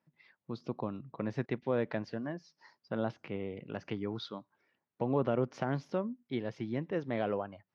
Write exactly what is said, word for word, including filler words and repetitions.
Justo con, con ese tipo de canciones son las que, las que yo uso. Pongo Darude Sandstorm y la siguiente es Megalovania.